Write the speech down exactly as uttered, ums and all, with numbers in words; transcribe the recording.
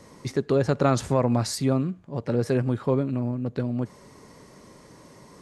viste toda esa transformación, o tal vez eres muy joven, no, no tengo mucho